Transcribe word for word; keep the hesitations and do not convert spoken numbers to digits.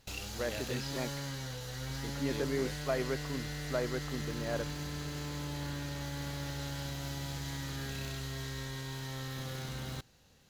Ratchet and Clank. Tinha também o Sly Raccoon. Sly Raccoon também era.